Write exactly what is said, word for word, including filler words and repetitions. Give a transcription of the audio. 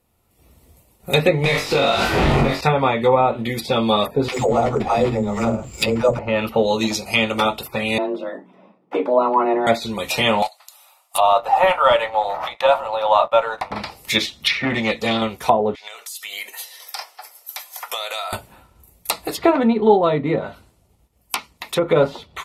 I think next uh, next time I go out and do some uh, physical advertising, I'm going to make up a handful of these and hand them out to fans or people I want interested in my channel. Uh, the handwriting will be definitely a lot better than just shooting it down college note speed. But uh, it's kind of a neat little idea. It took us